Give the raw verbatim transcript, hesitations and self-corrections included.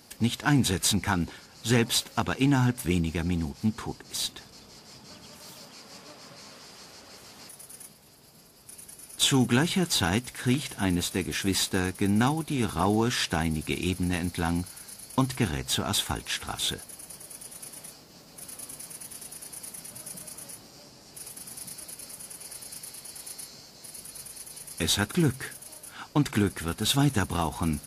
nicht einsetzen kann, selbst aber innerhalb weniger Minuten tot ist. Zu gleicher Zeit kriecht eines der Geschwister genau die raue, steinige Ebene entlang und gerät zur Asphaltstraße. Es hat Glück. Und Glück wird es weiter brauchen.